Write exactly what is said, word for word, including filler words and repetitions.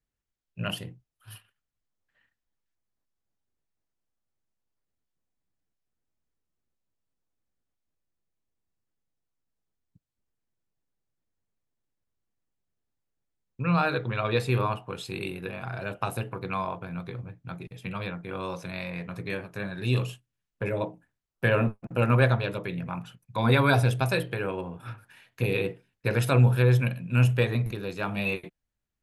No sé. No, a ver, con mi novia sí, vamos, pues sí, de- a los paces porque no, no quiero, no quiero, es mi novia, no quiero tener, no te quiero tener líos, pero, pero, pero no voy a cambiar de opinión, vamos. Como ella voy a hacer paces, pero que, que el resto de las mujeres no, no esperen que les llame